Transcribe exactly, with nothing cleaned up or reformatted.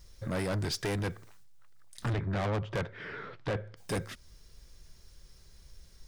And I understand it and acknowledge that that that